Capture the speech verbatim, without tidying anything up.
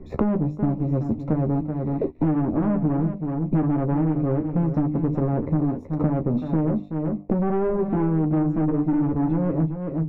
Subscribers, thank you for subscribing. And all of you, no matter where you go, please don't forget to like, comment, subscribe, and share the video if you know somebody who might enjoy it.